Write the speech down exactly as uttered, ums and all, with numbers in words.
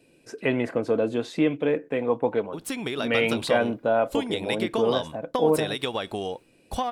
En mis consolas yo siempre tengo Pokémon. Me encanta Pokémon y puedo estar horas.